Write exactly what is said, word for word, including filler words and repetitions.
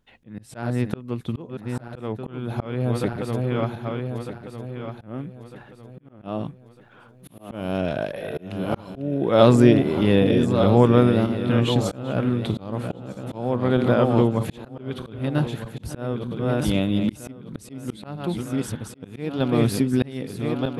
ان الساعة دي تفضل تدق حتى لو كل اللي حواليها سكة سهل واحد حواليها سكة سهل واحد. تمام. اه فاخوه قصدي اللي هو الولد اللي عنده اتنين وعشرين سنة قال له انتوا تعرفوا، فهو الراجل ده قبله مفيش حد بيدخل هنا بسبب يعني بيسيب بيسيب له ساعته غير لما بيسيب غير لما